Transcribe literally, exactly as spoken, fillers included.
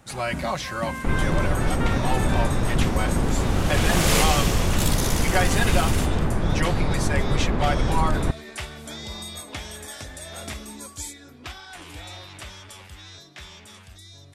It's like, oh sure, I'll feed you, whatever. I'll, I'll get you wet. And then um, you guys ended up jokingly saying we should buy the bar.